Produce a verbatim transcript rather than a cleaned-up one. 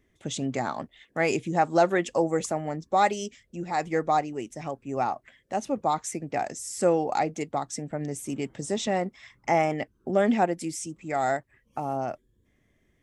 pushing down, right? If you have leverage over someone's body, you have your body weight to help you out. That's what boxing does. So I did boxing from this seated position and learned how to do C P R uh,